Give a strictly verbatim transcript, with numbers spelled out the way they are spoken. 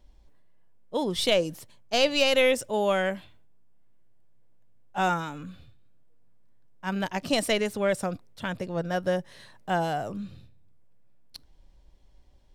Ooh, shades. Aviators or um I'm not I can't say this word, so I'm trying to think of another um